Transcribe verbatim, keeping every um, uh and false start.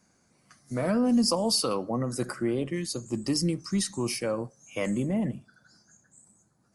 Marilyn is also one of the creators of the Disney preschool show Handy Manny.